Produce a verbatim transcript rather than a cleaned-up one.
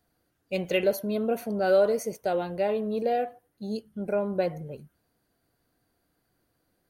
Entre los miembros fundadores estaban Gary Miller y Ron Bentley.